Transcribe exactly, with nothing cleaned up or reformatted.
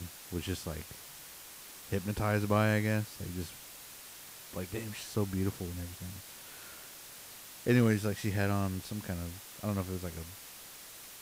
was just like hypnotized by, I guess. Like just like, damn, she's so beautiful and everything. Anyways, like she had on some kind of, I don't know if it was like a